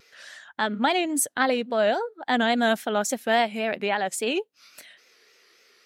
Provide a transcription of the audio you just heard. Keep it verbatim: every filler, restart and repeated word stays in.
Um, my name's Ali Boyle, and I'm a philosopher here at the L F C.